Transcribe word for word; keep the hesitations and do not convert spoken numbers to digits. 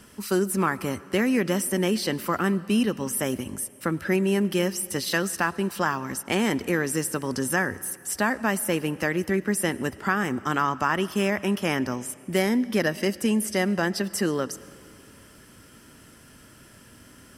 Foods Market. They're your destination for unbeatable savings. From premium gifts to show-stopping flowers and irresistible desserts. Start by saving thirty-three percent with Prime on all body care and candles. Then get a fifteen stem bunch of tulips